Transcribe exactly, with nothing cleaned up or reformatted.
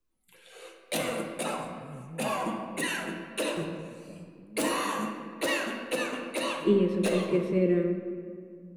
¿Y eso por qué será?